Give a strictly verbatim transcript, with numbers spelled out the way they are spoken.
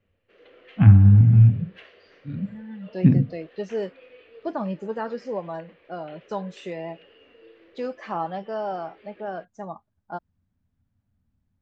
嗯嗯嗯，对对嗯对，就是不懂你知不知道，就是我们呃中学就考那个那个叫什么